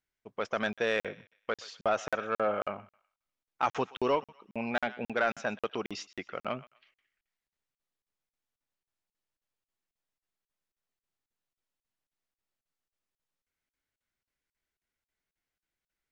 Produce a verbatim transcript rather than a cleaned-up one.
supuestamente pues va a ser uh, a futuro una, un gran centro turístico, ¿no?